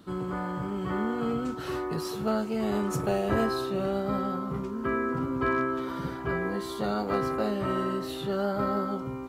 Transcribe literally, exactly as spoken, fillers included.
Mm, it's fucking special. I wish I was special.